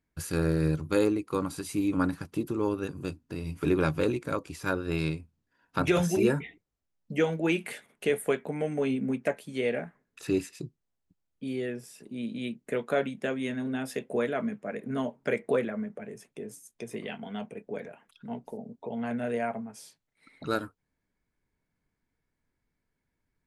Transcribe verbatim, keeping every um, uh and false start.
ser bélico, no sé si manejas títulos de, de- de películas bélicas o quizás de John fantasía. Wick, John Wick, que fue como muy, muy taquillera Sí, sí, sí. y es, y, y creo que ahorita viene una secuela, me parece, no, precuela me parece que es, que se llama una precuela, ¿no? Con, con Ana de Armas. Claro.